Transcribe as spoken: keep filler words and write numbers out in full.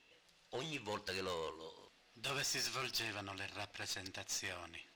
ogni volta che lo, lo... Dove si svolgevano le rappresentazioni?